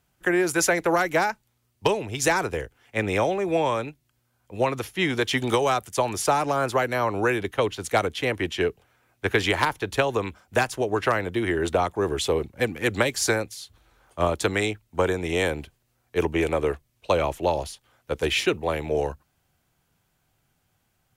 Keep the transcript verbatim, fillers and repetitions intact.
it is this ain't the right guy, boom, he's out of there. And the only one, one of the few that you can go out that's on the sidelines right now and ready to coach that's got a championship, because you have to tell them that's what we're trying to do here is Doc Rivers. So it, it, it makes sense uh, to me, but in the end, it'll be another playoff loss that they should blame more